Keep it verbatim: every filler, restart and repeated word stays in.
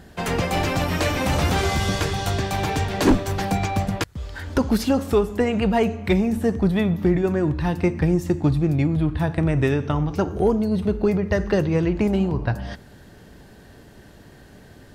तो कुछ लोग सोचते हैं कि भाई कहीं से कुछ भी वीडियो में उठा के, कहीं से कुछ भी न्यूज़ उठा के मैं दे देता हूँ, मतलब वो न्यूज़ में कोई भी टाइप का रियलिटी नहीं होता।